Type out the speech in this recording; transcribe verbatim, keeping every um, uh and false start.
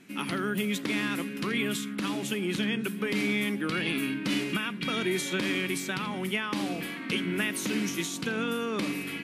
I heard he's got a Prius, cause he's into being green. My buddy said he saw y'all eating that sushi stuff.